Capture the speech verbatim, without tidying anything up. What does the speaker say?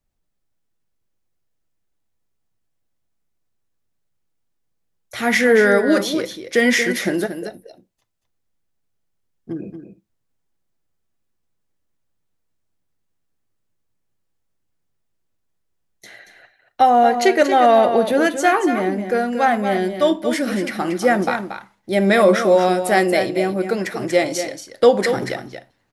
它它是物是物体，体，真实真实存在的。存在的。嗯，嗯，呃，这呃，个呢，我这个呢，觉得我觉得家里面家里面跟外跟外面都面不是很都不是很常常见吧，见吧，也没有也没有说在说在哪一边会更哪一边会更常见一些，常见一些，都不都常见。不常见。